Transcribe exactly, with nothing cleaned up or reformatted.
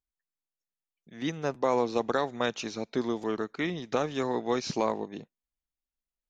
Він недбало забрав меч із Гатилової руки й дав його Войславові.